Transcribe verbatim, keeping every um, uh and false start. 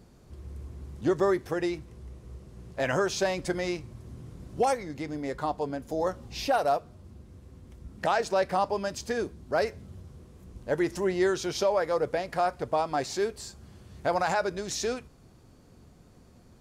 You're very pretty. And her saying to me, why are you giving me a compliment for? Shut up. Guys like compliments too, right? Every three years or so, I go to Bangkok to buy my suits. And when I have a new suit,